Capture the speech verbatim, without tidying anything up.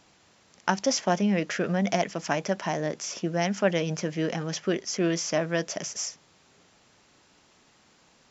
after spotting a recruitment ad for fighter pilots he went for the interview and was put through several tests